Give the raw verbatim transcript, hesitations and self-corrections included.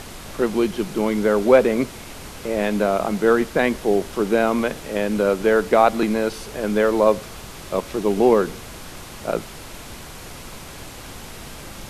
privilege of doing their wedding, and uh, I'm very thankful for them and uh, their godliness and their love uh, for the Lord. Uh,